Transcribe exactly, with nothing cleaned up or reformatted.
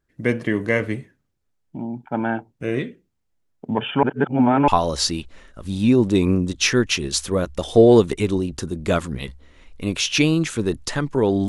بدري وجافي. مم، تمام. ايه. برشلونة ضد رومانو. Policy of yielding the churches throughout the whole of Italy to the government in exchange for the temporal